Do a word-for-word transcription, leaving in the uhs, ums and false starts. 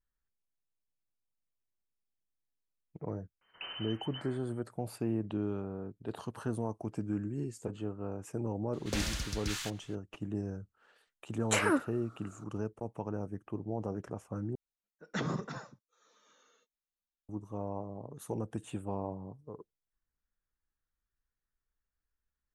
Ouais. Mais écoute, déjà, je vais te conseiller de d'être présent à côté de lui, c'est-à-dire, euh, c'est normal, au début, tu vas le sentir qu'il est, qu'il est en retrait, qu'il voudrait pas parler avec tout le monde, avec la famille. Il voudra, son appétit va,